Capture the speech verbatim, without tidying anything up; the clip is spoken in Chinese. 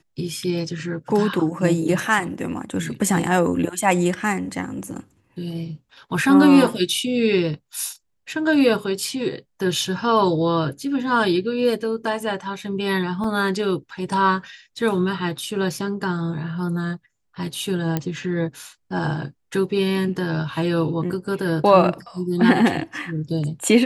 一些就是不太孤独和遗好的地憾，对吗？就是不想对对要有留下遗憾这样子。对，我上个月嗯回去，上个月回去的时候，我基本上一个月都待在他身边，然后呢就陪他，就是我们还去了香港，然后呢还去了就是呃周边的，还有我哥哥的他们我 开的那个城市，对。其实